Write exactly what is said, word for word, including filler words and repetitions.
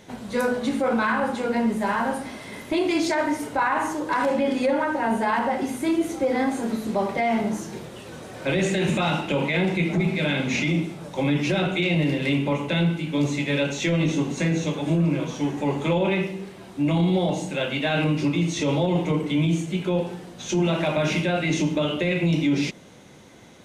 de, de formá-las, de organizá-las, tem deixado espaço à rebelião atrasada e sem esperança dos subalternos? Resta il fatto che anche qui Gramsci, come già avviene nelle importanti considerazioni sul senso comune o sul folklore, non mostra di dare un giudizio molto ottimistico sulla capacità dei subalterni di uscire